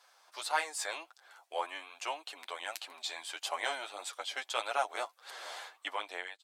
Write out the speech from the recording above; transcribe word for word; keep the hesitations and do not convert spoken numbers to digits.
부사인승 원윤종, 김동현, 김진수, 정영유 선수가 출전을 하고요. 이번 대회